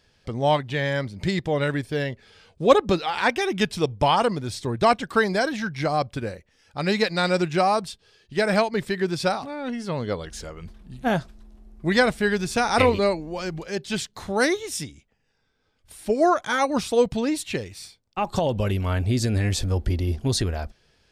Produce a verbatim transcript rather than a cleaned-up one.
and log jams and people and everything. What a, I got to get to the bottom of this story. Doctor Crane, that is your job today. I know you got nine other jobs. You got to help me figure this out. Uh, he's only got like seven. Yeah. We got to figure this out. I don't know. It's just crazy. Four-hour slow police chase. I'll call a buddy of mine. He's in the Hendersonville P D. We'll see what happens.